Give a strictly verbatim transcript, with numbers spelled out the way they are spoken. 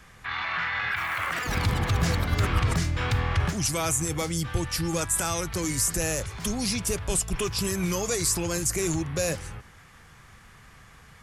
Už vás nebaví počúvať stále to isté? Túžite po skutočne novej slovenskej hudbe?